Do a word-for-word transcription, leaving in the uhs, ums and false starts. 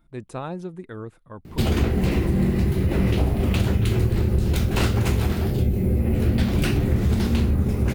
The tides of the earth are pushing.